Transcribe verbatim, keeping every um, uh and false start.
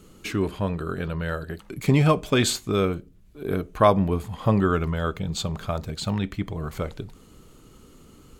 issue of hunger in America. Can you help place the uh, problem with hunger in America in some context? How many people are affected?